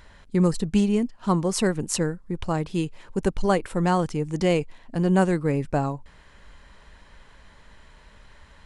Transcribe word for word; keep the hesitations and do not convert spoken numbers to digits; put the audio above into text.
"Your most obedient, humble servant, sir," replied he, with the polite formality of the day, and another grave bow.